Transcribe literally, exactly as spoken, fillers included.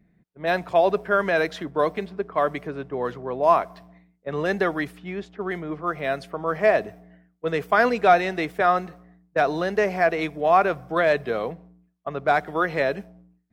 The man called the paramedics who broke into the car because the doors were locked, and Linda refused to remove her hands from her head. When they finally got in, they found that Linda had a wad of bread dough on the back of her head.